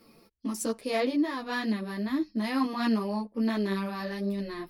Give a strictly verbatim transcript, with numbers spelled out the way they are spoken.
Musoke yalina abaana bana naye omwana owookuna n'alwala nnyo n'afa.